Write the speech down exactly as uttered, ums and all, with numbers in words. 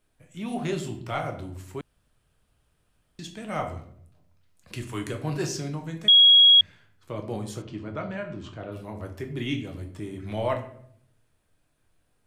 E o resultado foi o que se esperava, que foi o que aconteceu em noventa e nove. Você fala, bom, isso aqui vai dar merda, os caras vão, vai ter briga, vai ter morte.